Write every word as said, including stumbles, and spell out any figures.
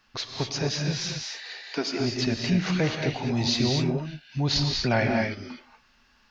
Prozesses, das Initiativrecht der Kommission muss bleiben.